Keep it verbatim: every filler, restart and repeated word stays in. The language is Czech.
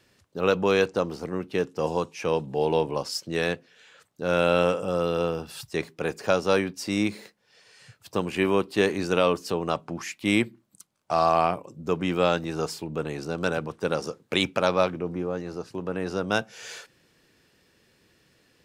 lebo je tam zhrnutie toho, čo bolo vlastne v těch predchádzajúcich v tom životě Izraelcov na pušti a dobývání zasľúbenej zeme, nebo teda príprava k dobývání zasľúbenej zeme.